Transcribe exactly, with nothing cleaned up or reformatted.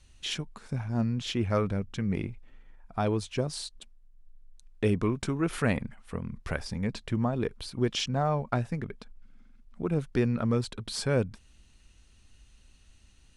shook the hand she held out to me, I was just able to refrain from pressing it to my lips, which, now I think of it, would have been a most absurd